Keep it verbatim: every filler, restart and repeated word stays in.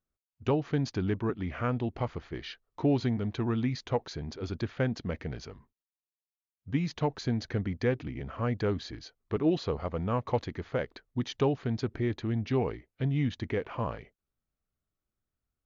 Dolphins deliberately handle pufferfish, causing them to release toxins as a defense mechanism. These toxins can be deadly in high doses, but also have a narcotic effect, which dolphins appear to enjoy and use to get high.